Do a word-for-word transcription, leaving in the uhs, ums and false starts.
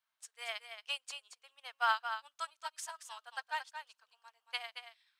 で現地に行ってみれば本当にたくさんの温かい人に囲まれて